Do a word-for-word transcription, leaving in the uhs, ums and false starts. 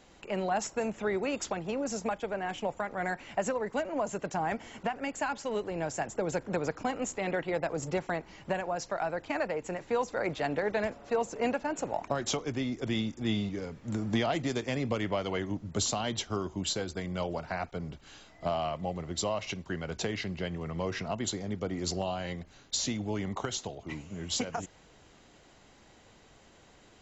in less than three weeks when he was as much of a national frontrunner as Hillary Clinton was at the time. That makes absolutely no sense. There was a there was a Clinton standard here that was different than it was for other candidates, and it feels very gendered and it feels indefensible. All right, so the the the uh, the, the idea that anybody, by the way, who, besides her, who says they know what happened, uh, moment of exhaustion, premeditation, genuine emotion, obviously anybody is lying. See William Kristol, who, who said. Yes.